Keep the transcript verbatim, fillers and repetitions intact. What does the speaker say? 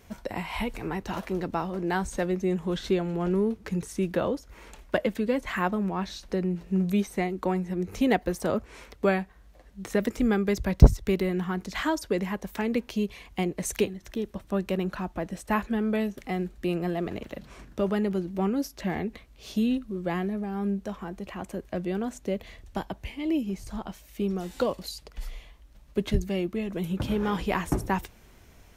What the heck am I talking about? Now seventeen, Hoshi and Wonu can see ghosts. But if you guys haven't watched the recent Going seventeen episode, where seventeen members participated in a haunted house where they had to find a key and escape escape before getting caught by the staff members and being eliminated. But when it was Wonu's turn, he ran around the haunted house as everyone else did, but apparently he saw a female ghost, which is very weird. When he came out, he asked the staff